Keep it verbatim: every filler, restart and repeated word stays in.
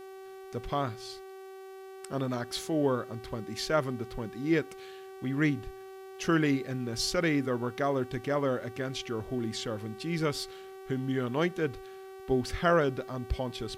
to pass. And in Acts four and twenty-seven to twenty-eight, we read, "Truly in this city there were gathered together against your holy servant Jesus, whom you anointed, both Herod and Pontius